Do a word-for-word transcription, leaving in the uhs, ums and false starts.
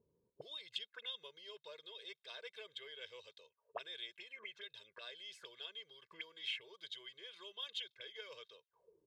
હું ઇજિપ્તના મમીઓ પરનો એક કાર્યક્રમ જોઈ રહ્યો હતો અને રેતીની નીચે ઢંકાયેલી સોનાની મૂર્તિઓની શોધ જોઈને રોમાંચિત થઈ ગયો હતો.